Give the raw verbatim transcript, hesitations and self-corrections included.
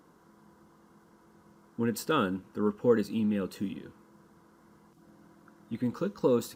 When it's done, the report is emailed to you. You can click Close to